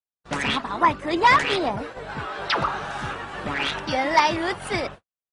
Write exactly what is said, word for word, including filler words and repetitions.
他把外壳压扁。原来如此，